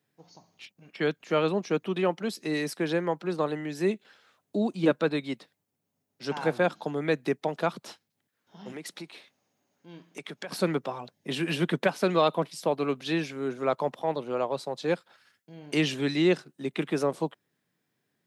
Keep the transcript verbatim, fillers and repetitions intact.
pour cent. Tu, Mmh. tu as, tu as raison, tu as tout dit en plus. Et ce que j'aime en plus dans les musées où il n'y a pas de guide, je Ah préfère oui. qu'on me mette des pancartes, on Ouais. m'explique Mmh. et que personne me parle. Et je, je veux que personne me raconte l'histoire de l'objet, je veux, je veux la comprendre, je veux la ressentir Mmh. et je veux lire les quelques infos